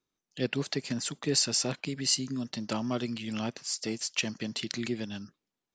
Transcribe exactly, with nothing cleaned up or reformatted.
Er durfte Kensuke Sasaki besiegen und den damaligen United-States-Champion-Titel gewinnen.